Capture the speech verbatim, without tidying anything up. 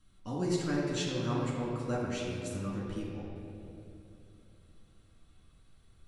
always trying to show how much more clever she is than other people.